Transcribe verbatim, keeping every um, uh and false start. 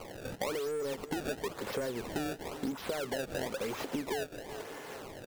On the road, that speaker is to try to see each side does have a speaker.